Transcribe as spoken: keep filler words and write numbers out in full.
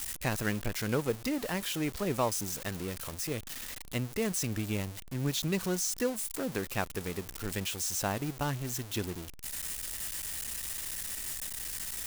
Catherine Petronova did actually play valses and the Concierge, and dancing began, in which Nicholas still further captivated the provincial society by his agility.